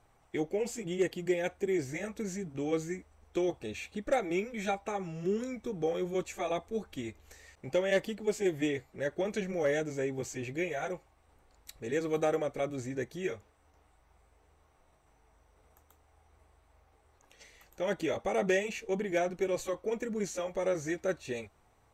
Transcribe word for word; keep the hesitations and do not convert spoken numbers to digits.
eu consegui aqui ganhar trezentos e doze tokens, que para mim já está muito bom. Eu vou te falar por quê. Então é aqui que você vê, né, quantas moedas aí vocês ganharam. Beleza? Eu vou dar uma traduzida aqui, ó. Então aqui, ó, parabéns, obrigado pela sua contribuição para a Zeta Chain.